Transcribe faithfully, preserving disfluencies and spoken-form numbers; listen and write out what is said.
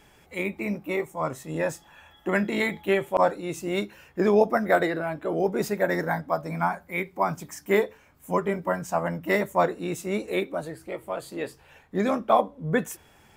eighteen K for C S, twenty-eight K for E C E. This is open category rank. O B C category rank eight point six K, fourteen point seven K for E C E, eight point six K for C S. This is on top bits.